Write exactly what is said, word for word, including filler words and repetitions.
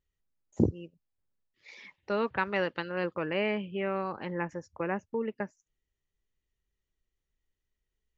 Sí, todo cambia, depende del colegio. En las escuelas públicas